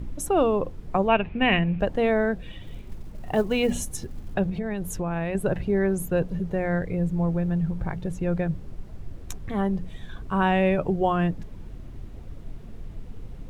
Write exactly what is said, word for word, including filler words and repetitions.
Also a lot of men, but they're, at least appearance-wise, appears that there is more women who practice yoga. And I want